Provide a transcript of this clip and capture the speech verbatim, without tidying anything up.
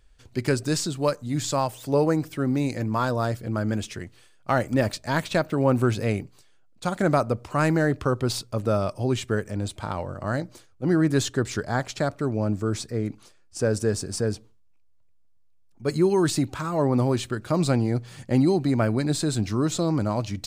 because this is what you saw flowing through me in my life and my ministry. All right, next, Acts chapter one, verse eight, talking about the primary purpose of the Holy Spirit and his power, all right? Let me read this scripture. Acts chapter one, verse eight says this. It says, "But you will receive power when the Holy Spirit comes on you, and you will be my witnesses in Jerusalem and all Judea